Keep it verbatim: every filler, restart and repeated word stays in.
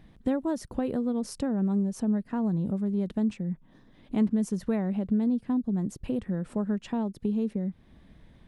There was quite a little stir among the summer colony over the adventure, and Missus Ware had many compliments paid her for her child's behavior.